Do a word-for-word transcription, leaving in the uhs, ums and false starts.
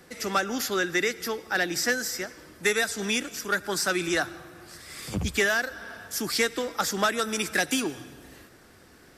hecho mal uso del derecho a la licencia debe asumir su responsabilidad y quedar sujeto a sumario administrativo